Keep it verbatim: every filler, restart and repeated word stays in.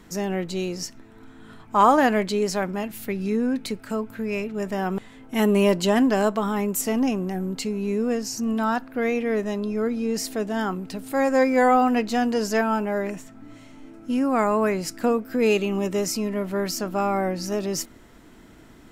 energies. All energies are meant for you to co-create with them, and the agenda behind sending them to you is not greater than your use for them to further your own agendas there on Earth. You are always co-creating with this universe of ours that is